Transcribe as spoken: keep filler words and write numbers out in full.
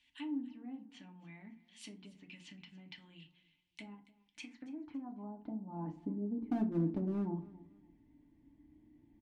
I once read somewhere, said Jessica sentimentally, that "'tis better to have loved and lost than never to have lived at all."